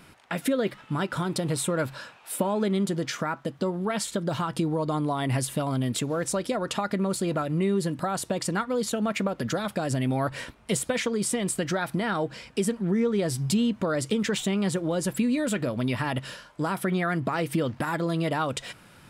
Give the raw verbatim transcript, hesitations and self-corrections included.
I feel like my content has sort of fallen into the trap that the rest of the Hockey World Online has fallen into, where it's like, yeah, we're talking mostly about news and prospects and not really so much about the draft guys anymore, especially since the draft now isn't really as deep or as interesting as it was a few years ago when you had Lafreniere and Byfield battling it out.